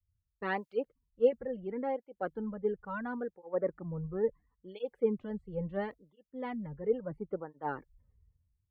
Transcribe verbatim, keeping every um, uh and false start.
பான்டிக் April இரண்டாயிரத்தி பத்தொன்பதில் காணாமல் போவதற்கு முன்பு லேக்ஸ் என்ட்ரன்ஸ் என்ற கிப்லேண்ட் நகரில் வசித்து வந்தார்.